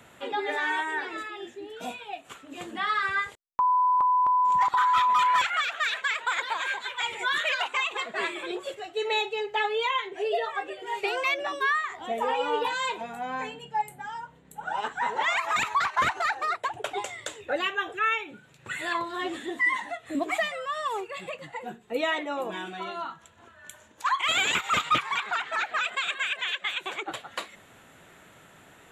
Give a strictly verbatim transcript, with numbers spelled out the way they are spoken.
Ito ka na. Ganda ah. Kimegil daw yan. Tingnan mo nga. Sa'yo yan. Kay Nicole daw. Wala bang card? Wala bang card. Buksan mo. Ayan o. Mama yan.